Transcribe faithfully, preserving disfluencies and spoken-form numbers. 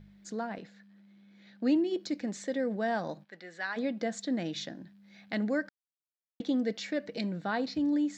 life. We need to consider well the desired destination and work on making the trip invitingly